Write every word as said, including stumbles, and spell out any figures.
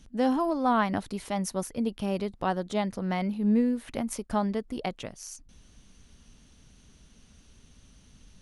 The whole line of defense was indicated by the gentlemen who moved and seconded the address.